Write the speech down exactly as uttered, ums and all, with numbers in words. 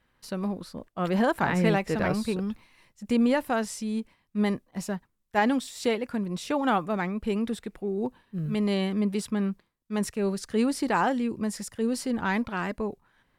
sommerhuset. Og vi havde faktisk Ej, heller ikke så mange penge. Sødt. Så det er mere for at sige, men altså, der er nogle sociale konventioner om, hvor mange penge du skal bruge. Mm. Men, øh, men hvis man, man skal jo skrive sit eget liv, man skal skrive sin egen drejebog.